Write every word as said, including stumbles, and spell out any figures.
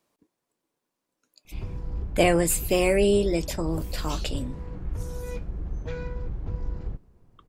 There was very little talking.